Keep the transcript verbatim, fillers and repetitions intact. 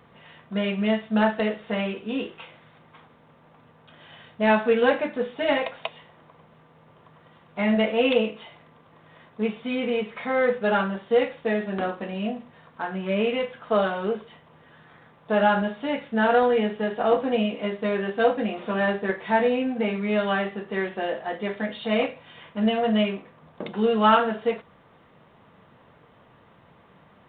May Miss Muffet say eek. Now if we look at the six and the eight, we see these curves, but on the six there's an opening, on the eight it's closed, but on the six not only is this opening, is there this opening, so as they're cutting they realize that there's a, a different shape, and then when they glue on the six